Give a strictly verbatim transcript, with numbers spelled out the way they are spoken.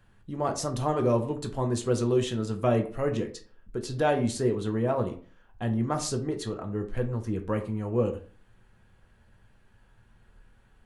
You might some time ago have looked upon this resolution as a vague project, but today you see it was a reality, and you must submit to it under a penalty of breaking your word.